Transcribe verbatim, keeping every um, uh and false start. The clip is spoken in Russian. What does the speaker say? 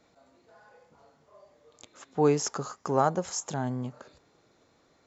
в поисках кладов странник